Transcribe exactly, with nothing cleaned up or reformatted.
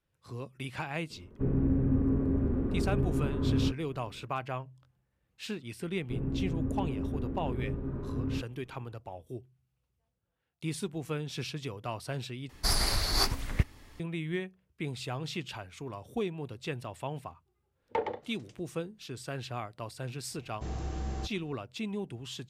和离开埃及。第三部分是十六到十八章，是以色列民进入旷野后的抱怨和神对他们的保护。第四部分是十九到三十一，订立约并详细阐述了会幕的建造方法。第五部分是三十二到三十四章，记录了金牛犊事件。